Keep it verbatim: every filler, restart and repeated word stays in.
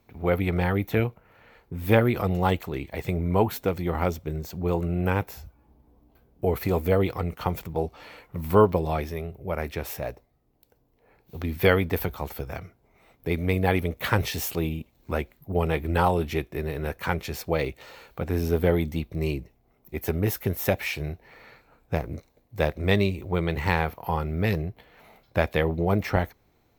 whoever you're married to, very unlikely. I think most of your husbands will not or feel very uncomfortable verbalizing what I just said. It'll be very difficult for them. They may not even consciously like want to acknowledge it in, in a conscious way, but this is a very deep need. It's a misconception that that many women have on men that they're one track